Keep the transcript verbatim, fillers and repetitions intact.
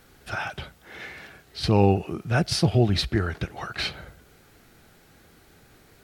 that. So that's the Holy Spirit that works.